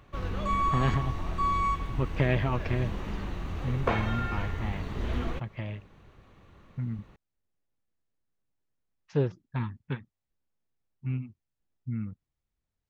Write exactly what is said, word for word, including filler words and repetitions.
OK OK， 明白明白，哎 ，OK， 嗯，是，嗯，对，嗯嗯。